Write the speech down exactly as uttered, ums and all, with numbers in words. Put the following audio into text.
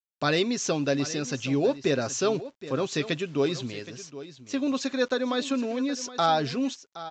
Para a emissão da licença de operação, foram cerca de dois meses. Segundo o secretário Márcio Nunes, a Junção